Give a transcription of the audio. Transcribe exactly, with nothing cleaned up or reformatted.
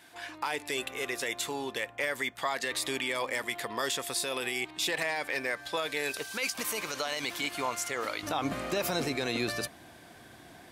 I think it is a tool that every project studio, every commercial facility should have in their plugins. It makes me think of a dynamic E Q on steroids. I'm definitely going to use this.